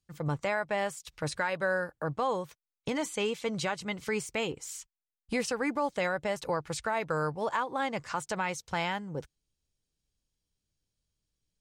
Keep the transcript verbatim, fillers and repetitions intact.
from a therapist, prescriber, or both in a safe and judgment-free space. Your Cerebral therapist or prescriber will outline a customized plan with